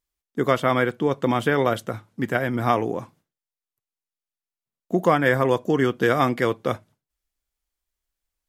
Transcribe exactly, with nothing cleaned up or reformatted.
joka saa meidät tuottamaan sellaista, mitä emme halua. Kukaan ei halua kurjuutta ja ankeutta,